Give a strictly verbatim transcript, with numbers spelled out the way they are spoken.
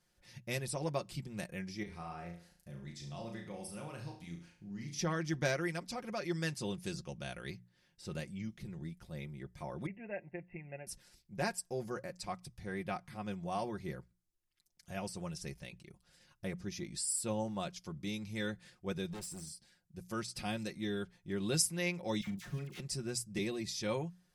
And it's all about keeping that energy high and reaching all of your goals. And I want to help you recharge your battery. And I'm talking about your mental and physical battery so that you can reclaim your power. We do that in fifteen minutes. That's over at talk to perry dot com. And while we're here, I also want to say thank you. I appreciate you so much for being here, whether this is the first time that you're you're listening or you tune into this daily show.